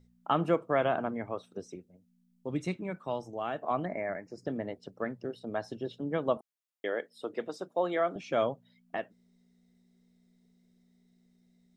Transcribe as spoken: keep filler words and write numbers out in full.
I'm Joe Peretta, and I'm your host for this evening. We'll be taking your calls live on the air in just a minute to bring through some messages from your loved spirit. So give us a call here on the show at